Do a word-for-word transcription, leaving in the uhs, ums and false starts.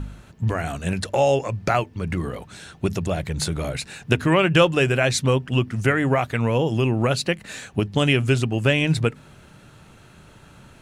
brown, and it's all about Maduro with the blackened cigars. The Corona Doble that I smoked looked very rock and roll, a little rustic, with plenty of visible veins, but